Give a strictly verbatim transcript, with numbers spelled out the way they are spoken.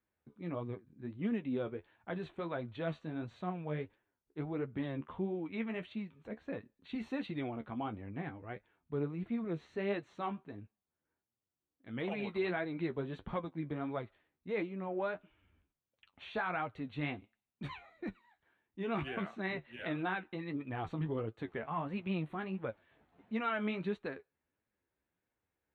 you know, the, the unity of it. I just feel like Justin, in some way, it would have been cool, even if she, like I said, she said she didn't want to come on there now, right? But if he would have said something, and maybe oh, he did, I didn't get it, but just publicly been, I'm like, yeah, you know what? Shout out to Janet. You know what yeah, I'm saying? Yeah. And not, and now some people would have took that, oh, is he being funny? But you know what I mean? Just that,